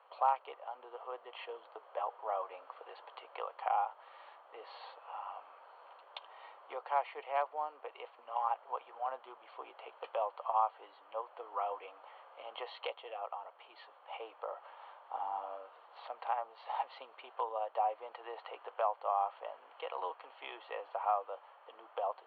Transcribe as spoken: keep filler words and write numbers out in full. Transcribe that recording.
placket under the hood that shows the belt routing for this particular car. This um, your car should have one, but if not, what you want to do before you take the belt off is note the routing and just sketch it out on a piece of paper. Uh, sometimes I've seen people uh, dive into this, take the belt off, and get a little confused as to how the, the new belt